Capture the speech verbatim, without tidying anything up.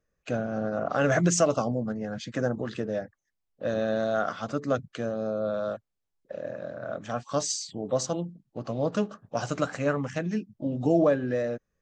ك... انا بحب السلطه عموما يعني، عشان كده انا بقول كده يعني. آه، حاطط لك آه، آه، مش عارف، خس وبصل وطماطم، وحاطط لك خيار مخلل، وجوه